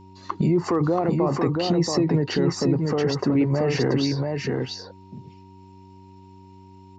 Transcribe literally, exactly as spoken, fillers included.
You forgot about, you forgot the, key about signature the key signature for the first three, for the measures. First three measures.